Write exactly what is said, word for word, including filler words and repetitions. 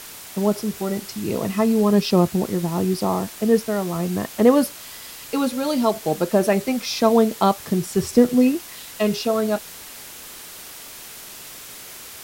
and what's important to you and how you want to show up and what your values are. And is there alignment? And it was, it was really helpful because I think showing up consistently and showing up